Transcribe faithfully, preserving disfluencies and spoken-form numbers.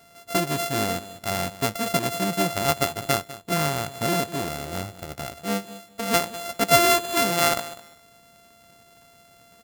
这个是呃对之前的心情很好的话，那何以不为呢？对不对？